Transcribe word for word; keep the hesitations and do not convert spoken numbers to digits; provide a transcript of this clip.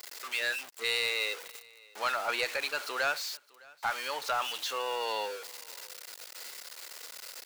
también, eh, bueno, había caricaturas. A mí me gustaba mucho